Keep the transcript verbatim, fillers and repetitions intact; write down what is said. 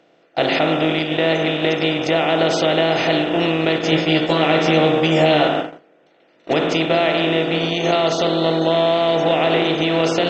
الحمد لله الذي جعل صلاح الأمة في طاعة ربها واتباع نبيها صلى الله عليه وسلم